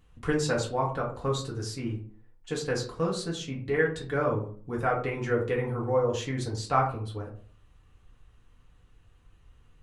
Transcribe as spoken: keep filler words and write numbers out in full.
The princess walked up close to the sea, just as close as she dared to go without danger of getting her royal shoes and stockings wet.